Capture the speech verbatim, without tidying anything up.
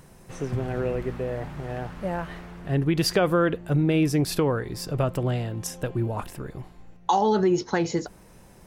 This has been a really good day, yeah. Yeah. And we discovered amazing stories about the land that we walked through. All of these places